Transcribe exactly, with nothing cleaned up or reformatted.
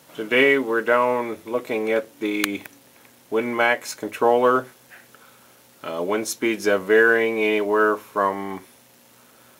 Today we're down looking at the WinMax controller. Uh, wind speeds are varying anywhere from